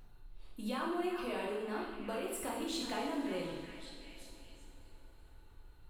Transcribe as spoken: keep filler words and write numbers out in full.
यामुळे खेळाडूंना बरेच काही शिकायला मिळेल.